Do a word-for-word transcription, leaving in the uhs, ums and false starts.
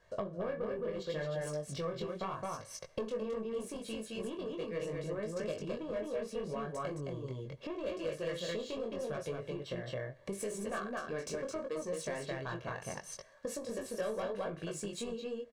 Award-winning British journalist Georgie Frost interviewing B B C Chief's leading figures and doers to get you the answers you want and need. Hear the ideas that are shaping and disrupting the future. This is not your typical business strategy podcast. Listen to the Still Well from B C G